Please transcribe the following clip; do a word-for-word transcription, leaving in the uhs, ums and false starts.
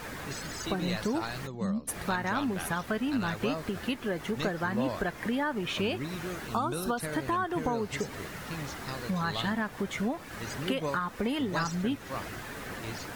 પરંતુ દ્વારા મુસાફરી માટે ટિકિટ રજૂ કરવાની પ્રક્રિયા વિશે અસ્વસ્થતા અનુભવું છું. હું આશા રાખું છું કે આપણે લાંબી